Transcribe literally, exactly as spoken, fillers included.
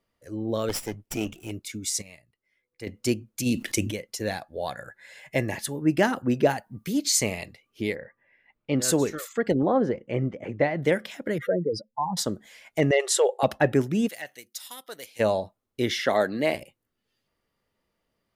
loves to dig into sand, to dig deep to get to that water. And that's what we got. We got beach sand here. And that's so it freaking loves it. And that their Cabernet Franc is awesome. And then so up, I believe at the top of the hill is Chardonnay.